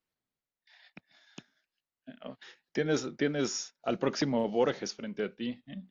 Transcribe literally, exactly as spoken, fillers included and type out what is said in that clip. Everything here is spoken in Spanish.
Oh, Tienes, tienes al próximo Borges frente a ti, ¿eh?